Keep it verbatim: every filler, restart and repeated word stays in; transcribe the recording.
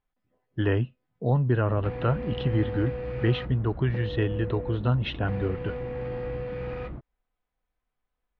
Ley, on bir Aralık'ta iki virgül beş bin dokuz yüz elli dokuz'dan işlem gördü.